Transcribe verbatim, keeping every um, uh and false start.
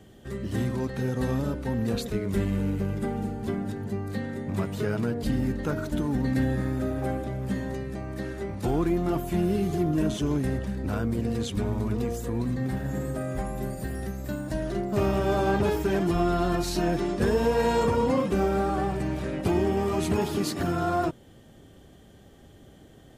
Λιγότερο από μια στιγμή ματιά να κοιταχτούνε. Μπορεί να φύγει μια ζωή, να μην λησμονηθούνε. Αν θέμασαι έρωτα, πώς με έχεις κάνει.